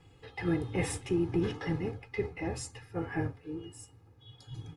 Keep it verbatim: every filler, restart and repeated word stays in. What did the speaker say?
to an S T D clinic to test for herpes.